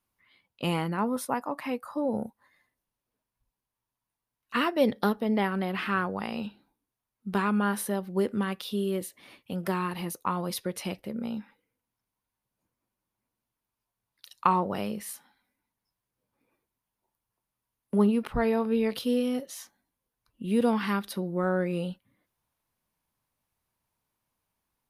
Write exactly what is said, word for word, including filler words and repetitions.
And I was like, "Okay, cool." I've been up and down that highway by myself with my kids, and God has always protected me. Always. When you pray over your kids, you don't have to worry